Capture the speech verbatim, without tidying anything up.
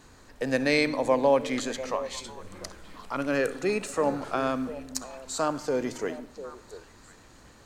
In the name of our Lord Jesus Christ. And I'm going to read from um, Psalm thirty-three.